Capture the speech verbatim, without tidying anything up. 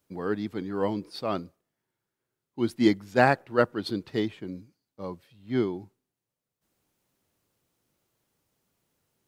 word, even your own son, who is the exact representation of you,